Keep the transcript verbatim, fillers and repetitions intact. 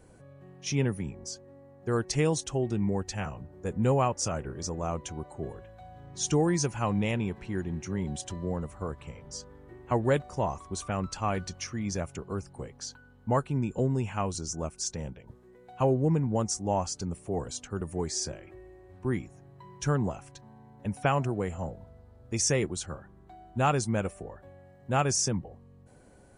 She intervenes. There are tales told in Moortown that no outsider is allowed to record. Stories of how Nanny appeared in dreams to warn of hurricanes. How red cloth was found tied to trees after earthquakes, marking the only houses left standing. How a woman once lost in the forest heard a voice say, "Breathe, turn left," and found her way home. They say it was her. Not as metaphor, not as symbol,